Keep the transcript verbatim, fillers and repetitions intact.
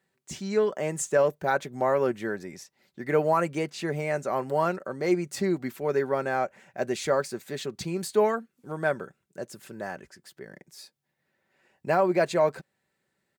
teal and stealth Patrick Marleau jerseys. You're going to want to get your hands on one or maybe two before they run out at the Sharks official team store. Remember, that's a Fanatics experience. Now we got y'all